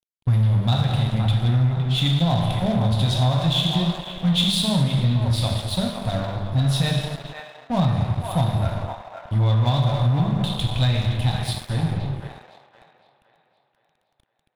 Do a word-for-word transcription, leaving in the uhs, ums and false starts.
When your mother came into the room, she laughed almost as hard as she did when she saw me in the soft soap barrel, and said, "Why, father, you are rather rude to play cat's crib."